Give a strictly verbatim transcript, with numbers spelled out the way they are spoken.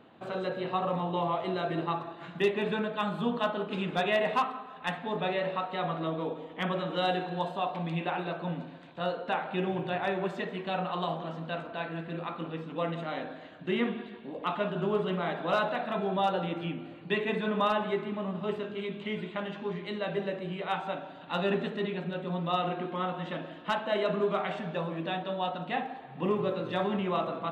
सल्लती हर्रमल्लाहु इल्ला बिल हक बे करजो न कह जू कत्ल कहीं बगैर हक अस पोर बगैर हक क्या मतलब गो ए बदन ज़ालिकुम वसाकुम बिहि लअल्लकुम ताकिलून त आय वसियत करन अल्लाह ताला सिन तरफ ताकि करू अकल हासिल गोडनिश आयत दयम अकल दुवज़म आयत वला तकरबू माल अल यतीम बे करजो न माल यतीमन हुन हासिल कहीं खीज खनश कोशिश इल्ला बिल्लती ही अहसन अगर इस तरीके से तुम माल रटू पानत निशन हत्ता यबलुग अशुद्धहु युतान तुम वातन क्या बुलुगत जवानी वातन